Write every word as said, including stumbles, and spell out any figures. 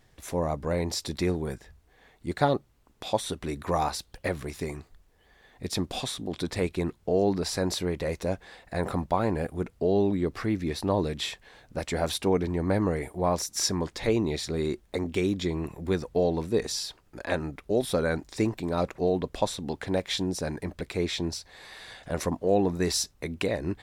for our brains to deal with. You can't possibly grasp everything. It's impossible to take in all the sensory data and combine it with all your previous knowledge that you have stored in your memory whilst simultaneously engaging with all of this, and also then thinking out all the possible connections and implications. And from all of this, again,